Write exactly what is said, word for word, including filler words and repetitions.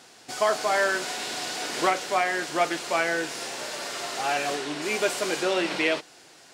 Car fires, brush fires, rubbish fires, uh, it'll leave us some ability to be able